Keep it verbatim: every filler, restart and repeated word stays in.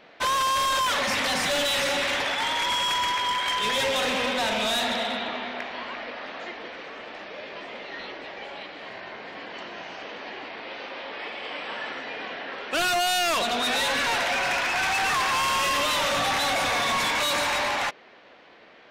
Felicitaciones. Y vengo disfrutando, ¿eh? ¡Bravo! Bueno, muy bien.